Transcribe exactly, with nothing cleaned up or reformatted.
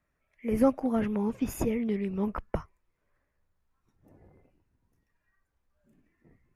Les encouragements officiels ne lui manquent pas.